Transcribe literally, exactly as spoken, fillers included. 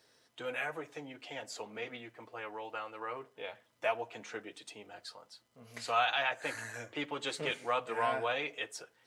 doing everything you can so maybe you can play a role down the road. Yeah. That will contribute to team excellence. Mm-hmm. So I, I think people just get rubbed the yeah. wrong way. It's